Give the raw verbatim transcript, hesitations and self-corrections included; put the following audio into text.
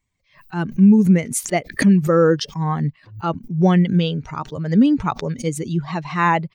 um, movements that converge on um, one main problem. And the main problem is that you have had